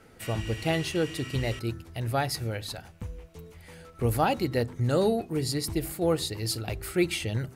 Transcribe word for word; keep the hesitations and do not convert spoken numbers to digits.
from potential to kinetic and vice versa. Provided that no resistive forces like friction